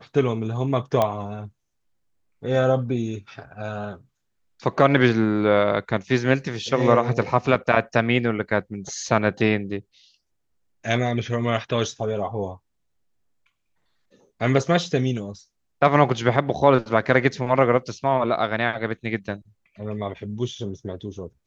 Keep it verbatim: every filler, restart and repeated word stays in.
قلت لهم اللي هم بتوع ايه يا ربي آه فكرني بال كان في زميلتي في الشغل راحت إيه الحفلة بتاعت تامينو اللي كانت من سنتين دي. انا مش ما رحتهاش، صحابي راحوها. انا ما بسمعش تامينو اصلا. تعرف انا ما كنتش بحبه خالص، بعد كده جيت في مرة جربت اسمعه، لا اغانيه عجبتني جدا. انا ما بحبوش عشان ما سمعتوش أصلاً.